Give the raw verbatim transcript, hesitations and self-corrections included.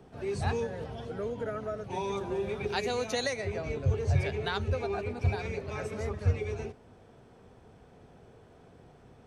लोग ग्राउंड वाले और अच्छा वो चले गए क्या? अच्छा नाम तो बता दो, मेरे को नाम नहीं पता।